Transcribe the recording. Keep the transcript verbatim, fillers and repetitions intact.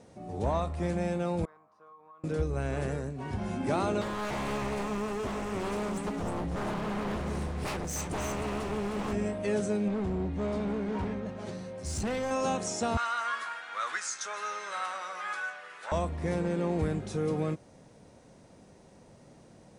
Walking in a winter wonderland, gone away is a new bird, sing a love song while we stroll along, walking in a winter wonderland.